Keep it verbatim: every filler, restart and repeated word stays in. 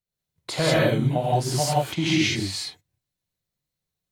Tone of the soft tissues.